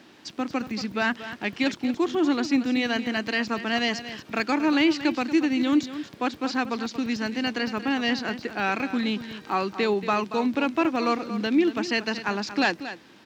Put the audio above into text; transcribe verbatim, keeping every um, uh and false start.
Per participar aquí als concursos a la sintonia d'Antena tres del Penedès. Recorda, Aleix, que a partir de dilluns pots passar pels estudis d'Antena tres del Penedès a recollir el teu val compra per valor de mil pessetes a l'Esclat.